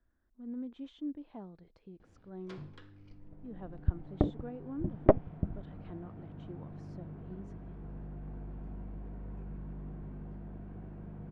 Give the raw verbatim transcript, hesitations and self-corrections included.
When the magician beheld it, he exclaimed, "You have accomplished a great wonder, but I cannot let you off so easily."